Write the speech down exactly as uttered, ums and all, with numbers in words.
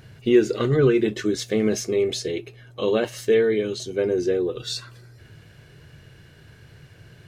He is unrelated to his famous namesake, Eleftherios Venizelos.